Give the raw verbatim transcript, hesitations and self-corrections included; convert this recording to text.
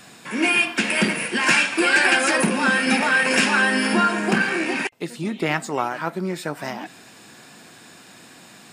If you dance a lot, how come you're so fat?